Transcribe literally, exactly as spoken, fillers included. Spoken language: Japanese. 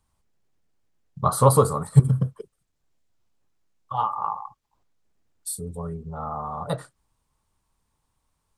まあ、そりゃそうですよね。ああ、すごいなあ。え、